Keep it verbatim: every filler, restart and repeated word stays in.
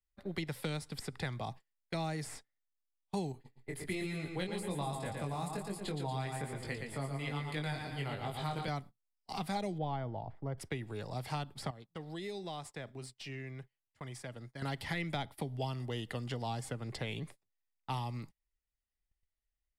will be the first of September. Guys, oh, it's been, when was the last F? The last F was July seventeenth. So I'm, I'm gonna, you know, I've had about, I've had a while off, let's be real. I've had, sorry, the real last step was June twenty-seventh. Then I came back for one week on July seventeenth. Um,